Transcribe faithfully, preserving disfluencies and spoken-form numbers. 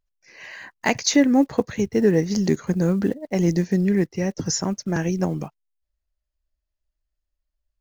Actuellement propriété de la ville de Grenoble, elle est devenue le théâtre Sainte-Marie d'en Bas.